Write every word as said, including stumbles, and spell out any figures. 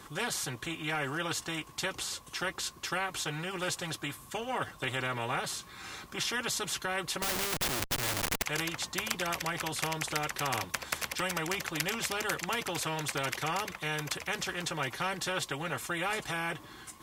This and P E I Real Estate tips, tricks, traps, and new listings before they hit M L S. Be sure to subscribe to my YouTube channel at h d dot michaels homes dot com. Join my weekly newsletter at michaels homes dot com, and to enter into my contest to win a free iPad,